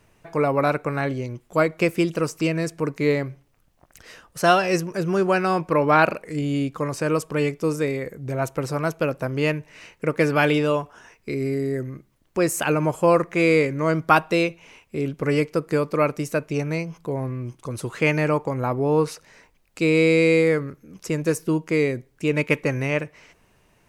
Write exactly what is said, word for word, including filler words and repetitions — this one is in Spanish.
colaborar con alguien? ¿Cuál, qué filtros tienes? Porque, o sea, es, es muy bueno probar y conocer los proyectos de, de las personas, pero también creo que es válido, eh, pues a lo mejor que no empate el proyecto que otro artista tiene con, con su género, con la voz. ¿Qué sientes tú que tiene que tener